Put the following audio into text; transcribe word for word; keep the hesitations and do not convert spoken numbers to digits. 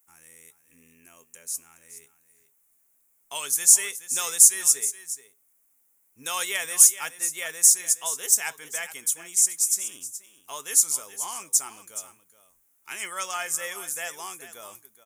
Not it. Nope, that's not it. Oh, is this it? No, this is it. No, yeah, this, I think, yeah, this is, oh, this happened back in twenty sixteen. Oh, this was a long time ago. I didn't realize that it was that long ago.